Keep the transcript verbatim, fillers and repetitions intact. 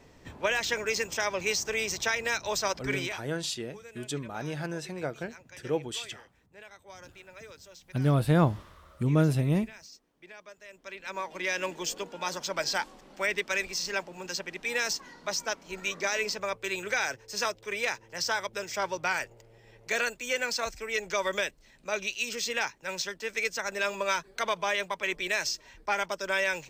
Wala siyang recent travel history sa China o South Korea. 다현 씨의 요즘 많이 하는 생각을 들어보시죠. 안녕하세요. 요만생의 binabantayan pa rin ang mga Koreanong gustong pumasok sa bansa. Pwede pa rin kasi silang pumunta sa Pilipinas basta't hindi galing sa mga piling lugar sa South Korea na sakop ng travel ban. Garantiya ng South Korean government, mag-i-issue sila ng certificate sa kanilang mga kababayang pa Pilipinas para patunayang